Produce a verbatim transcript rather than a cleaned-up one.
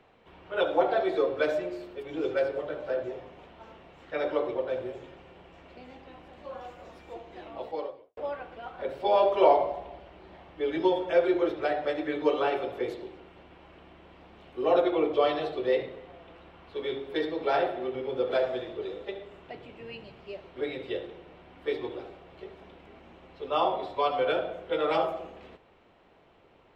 Madam, what time is your blessings? If you do the blessing, what time is time here? ten o'clock, what time here? ten o'clock. Or four o'clock? four o'clock. At four o'clock, we'll remove everybody's black magic. We'll go live on Facebook. A lot of people will join us today. So we'll Facebook live, we will remove the black magic today, okay? But you're doing it here. Doing it here. Facebook live, okay? So now it's gone better. Turn around.